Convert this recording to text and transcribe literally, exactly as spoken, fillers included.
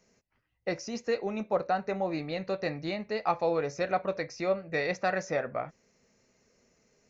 Existe un importante movimiento tendiente a favorecer la protección de esta reserva.